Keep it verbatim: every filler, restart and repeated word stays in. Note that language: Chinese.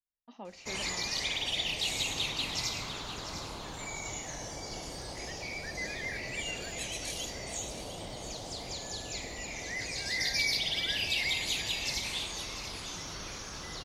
好吃的吗？